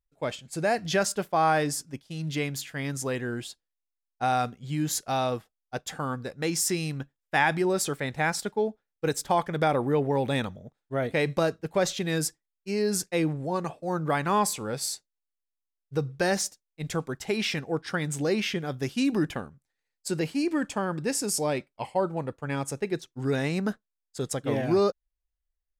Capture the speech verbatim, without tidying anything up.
question. So that justifies the King James translators' um, use of a term that may seem fabulous or fantastical, but it's talking about a real world animal. Right. Okay. But the question is, is a one-horned rhinoceros the best interpretation or translation of the Hebrew term? So the Hebrew term, this is like a hard one to pronounce. I think it's ru'aim. So it's like yeah. a ru,